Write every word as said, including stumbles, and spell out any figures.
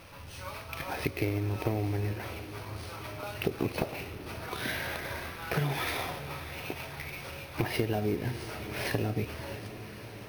así que no tengo manera. Estoy cansado, pero así es la vida, se la vi.